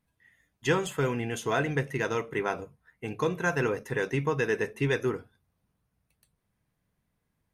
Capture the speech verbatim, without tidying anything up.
Jones fue un inusual investigador privado, en contra de los estereotipos de detectives duros.